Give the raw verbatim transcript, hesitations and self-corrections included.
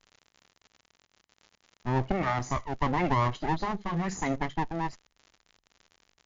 Ah, que massa. Eu também gosto. Eu sou um fã recente, acho que eu comecei